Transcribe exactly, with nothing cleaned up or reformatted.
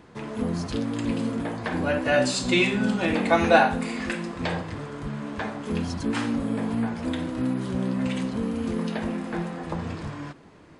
Let that stew and come back.